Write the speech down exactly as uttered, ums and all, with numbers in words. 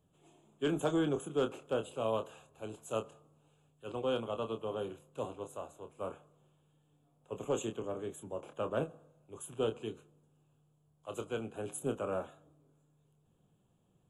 Ер нь цаг үеийн нөхцөл байдалтай ажил аваад танилцаад ялангуяа энэ гадаадд байгаа эрэлттэй холбоосон асуудлаар тодорхой шийдвэр гаргая гэсэн бодолтой байна. Нөхцөл байдлыг газар дээр нь танилцсны дараа